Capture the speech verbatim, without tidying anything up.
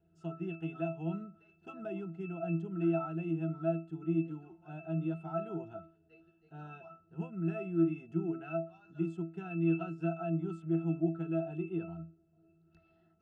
صديقي لهم، ثم يمكن أن تملي عليهم ما تريد أن يفعلوه. هم لا يريدون لسكان غزة أن يصبحوا وكلاء لإيران.